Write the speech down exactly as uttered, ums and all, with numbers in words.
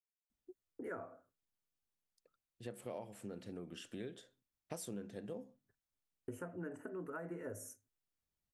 Ja, Ich habe früher auch auf dem Nintendo gespielt. Hast du ein Nintendo? ich habe einen Nintendo drei D S.